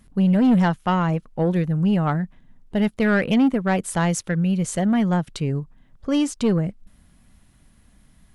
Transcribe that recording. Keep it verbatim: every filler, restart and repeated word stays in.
We know you have five, older than we are, but if there are any the right size for me to send my love to, please do it.